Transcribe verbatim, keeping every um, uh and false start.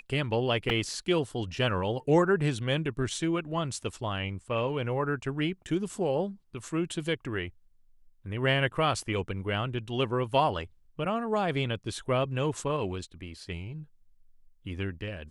Campbell, like a skillful general, ordered his men to pursue at once the flying foe in order to reap to the full the fruits of victory, and they ran across the open ground to deliver a volley. But on arriving at the scrub, no foe was to be seen, either dead